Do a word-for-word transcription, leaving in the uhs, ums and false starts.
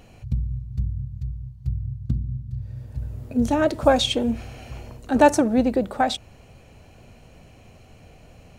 That question, that's a really good question.